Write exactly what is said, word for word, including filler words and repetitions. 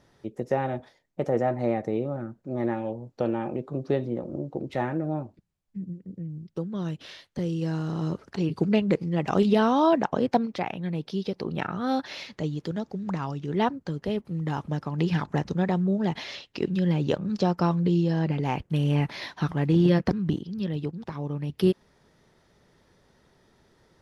Thì thực ra là cái thời gian hè thế mà ngày nào tuần nào cũng đi công viên thì cũng cũng chán đúng không? Ừ, ừ, ừ, đúng rồi. Thì ờ, thì cũng đang định là đổi gió, đổi tâm trạng này, này kia cho tụi nhỏ á. Tại vì tụi nó cũng đòi dữ lắm, từ cái đợt mà còn đi học là tụi nó đã muốn là kiểu như là dẫn cho con đi ờ, Đà Lạt nè, hoặc là đi ờ, tắm biển như là Vũng Tàu đồ này kia.